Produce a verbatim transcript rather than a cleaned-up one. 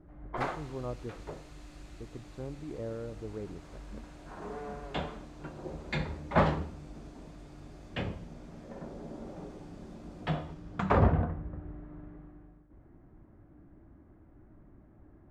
Functions were not difficult. They concerned the error of the radius vector.